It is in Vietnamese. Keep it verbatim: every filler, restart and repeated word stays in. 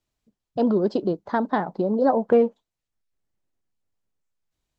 Em gửi cho chị để tham khảo thì em nghĩ là ok.